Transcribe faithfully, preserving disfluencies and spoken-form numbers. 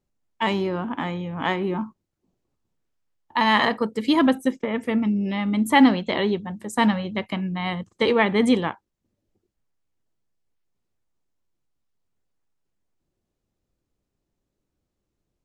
ايوه ايوه ايوه. انا كنت فيها بس في, في من من ثانوي تقريبا، في ثانوي، لكن ابتدائي واعدادي لا.